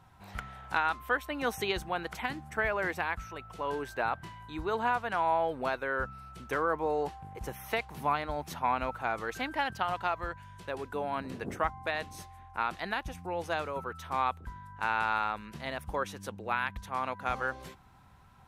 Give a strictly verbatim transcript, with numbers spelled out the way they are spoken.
Um, first thing you'll see is when the tent trailer is actually closed up, you will have an all-weather, durable, it's a thick vinyl tonneau cover. Same kind of tonneau cover that would go on the truck beds, um, and that just rolls out over top. Um, and of course it's a black tonneau cover.